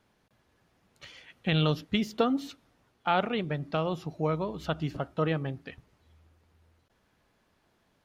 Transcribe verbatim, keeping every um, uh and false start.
En los Pistons, ha reinventado su juego satisfactoriamente.